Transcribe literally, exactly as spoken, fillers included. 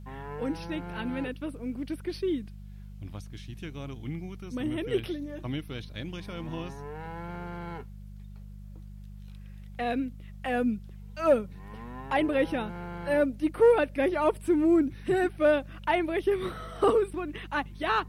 und schlägt an, wenn etwas Ungutes geschieht. Und was geschieht hier gerade Ungutes? Mein Handy klingelt. Haben wir vielleicht Einbrecher im Haus? Ähm, ähm, äh, Einbrecher. Ähm, die Kuh hat gleich aufzumuen. Hilfe! Einbrecher im Haus. Ah, ja,